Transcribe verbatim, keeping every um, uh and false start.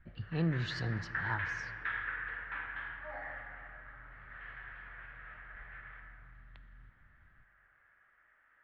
Henderson's house.